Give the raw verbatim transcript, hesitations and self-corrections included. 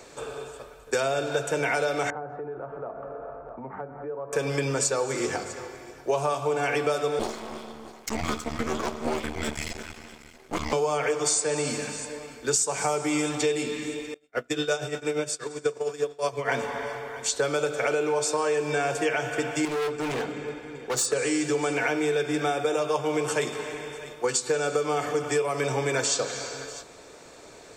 دالة على محاسن الأخلاق محذرة من مساوئها. وها هنا عباد الله جملة من الأقوال الندية والمواعظ السنية للصحابي الجليل عبد الله بن مسعود رضي الله عنه، اشتملت على الوصايا النافعة في الدين والدنيا. والسعيد من عمل بما بلغه من خير واجتنب ما حذر منه من الشر.